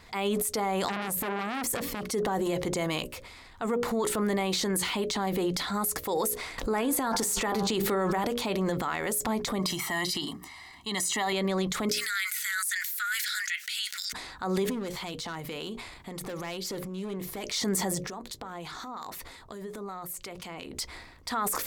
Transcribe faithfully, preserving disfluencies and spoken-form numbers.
AIDS Day honours the lives affected by the epidemic. A report from the nation's H I V task force lays out a strategy for eradicating the virus by twenty thirty. In Australia, nearly twenty-nine thousand five hundred people are living with H I V, and the rate of new infections has dropped by half over the last decade. Task